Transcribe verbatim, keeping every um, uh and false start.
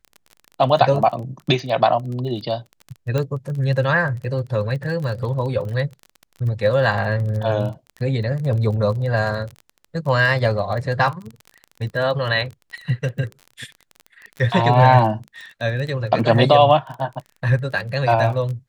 Ông có Thì tôi tặng bạn đi sinh nhật bạn ông cái gì chưa? thì tôi, tôi như tôi nói á, thì tôi thường mấy thứ mà cũng hữu dụng ấy, nhưng mà kiểu là ừ, Ờ. cái gì nữa dùng dùng được, như là nước hoa, dầu gội, sữa tắm, mì tôm đồ này. Kiểu nói chung là À, ừ, nói chung là cái tặng tôi chồng mì hay dùng. tôm á. Ừ, tôi tặng cả mì tôm À, luôn.